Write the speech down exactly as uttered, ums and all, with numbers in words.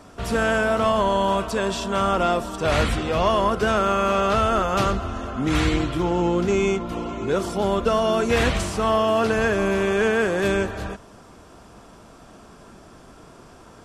آتش نرفت از یادم، میدونی به خدا یک ساله